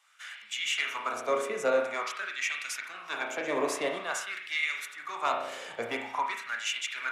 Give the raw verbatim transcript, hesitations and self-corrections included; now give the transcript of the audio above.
Dziś w Oberstdorfie zaledwie o cztery dziesiąte sekundy wyprzedził Rosjanina Siergieja Ustjugowa. W biegu kobiet na dziesięć kilometrów